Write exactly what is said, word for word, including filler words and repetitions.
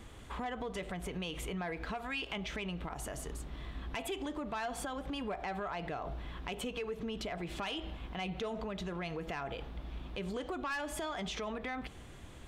incredible difference it makes in my recovery and training processes. I take Liquid BioCell with me wherever I go. I take it with me to every fight, and I don't go into the ring without it. If Liquid BioCell and Stromaderm